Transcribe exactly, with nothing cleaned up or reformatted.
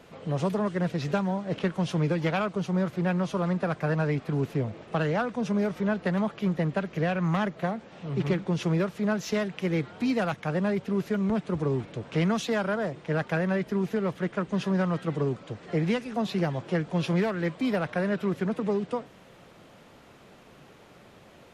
Nosotros lo que necesitamos es que el consumidor, llegar al consumidor final, no solamente a las cadenas de distribución. Para llegar al consumidor final tenemos que intentar crear marca uh-huh. y que el consumidor final sea el que le pida a las cadenas de distribución nuestro producto. Que no sea al revés, que las cadenas de distribución le ofrezca al consumidor nuestro producto. El día que consigamos que el consumidor le pida a las cadenas de distribución nuestro producto,